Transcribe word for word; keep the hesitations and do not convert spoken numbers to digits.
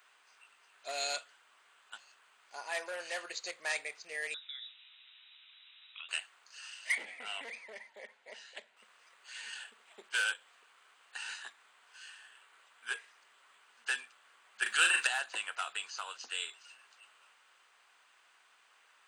Uh, I learned never to stick magnets near any... Okay. Um, the, the, the, the good and bad thing about being solid state